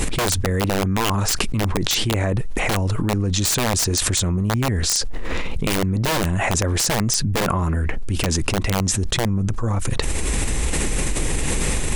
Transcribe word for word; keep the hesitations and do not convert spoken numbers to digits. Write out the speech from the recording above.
He was buried in a mosque in which he had held religious services for so many years, and Medina has ever since been honored because it contains the tomb of the Prophet.